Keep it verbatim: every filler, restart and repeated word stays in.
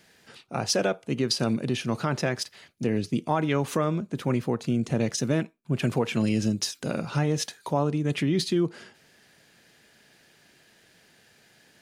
uh, setup. They give some additional context. There's the audio from the twenty fourteen TEDx event, which unfortunately isn't the highest quality that you're used to.